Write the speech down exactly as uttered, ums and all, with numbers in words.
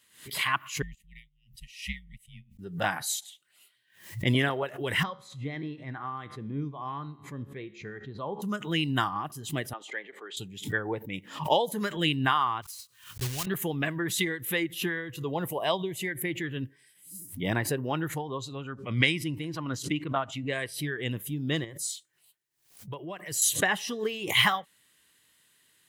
It captures what I want to share with you the best. And you know, what, what helps Jenny and I to move on from Faith Church is ultimately not, this might sound strange at first, so just bear with me, ultimately not the wonderful members here at Faith Church, or the wonderful elders here at Faith Church. And yeah, and I said wonderful, those are, those are amazing things. I'm going to speak about you guys here in a few minutes. But what especially helped